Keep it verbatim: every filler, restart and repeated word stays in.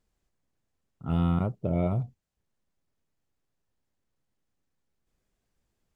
Ah, tá.